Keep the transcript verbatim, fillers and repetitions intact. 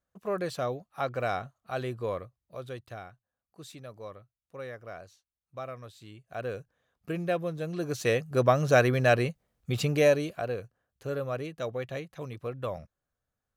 उत्तर प्रदेशआव आग्रा, आलीगढ़, अय'ध्या, कुशीनगर, प्रयागराज, वाराणसी आरो बृन्दाबनजों लोगोसे गोबां जारिमिनारि, मिथिंगायारि आरो धोरोमारि दावबायथाय थावनिफोर दं।